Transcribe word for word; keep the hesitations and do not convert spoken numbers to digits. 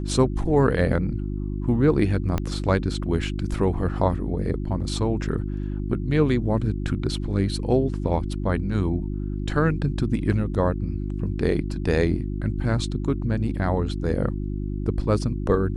So poor Anne, who really had not the slightest wish to throw her heart away upon a soldier, but merely wanted to displace old thoughts by new, turned into the inner garden from day to day and passed a good many hours there. The pleasant birds